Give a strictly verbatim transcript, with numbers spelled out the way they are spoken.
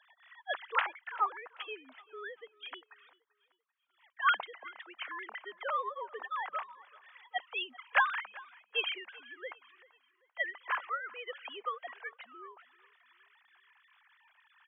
a slight color came to Melissa's cheeks. Consciousness returned to the dull-open eyeballs. A faint sigh issued from her lips, and Sapphire made a feeble effort to move.